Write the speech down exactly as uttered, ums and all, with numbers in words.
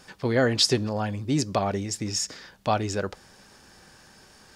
but we are interested in aligning these bodies, these bodies that are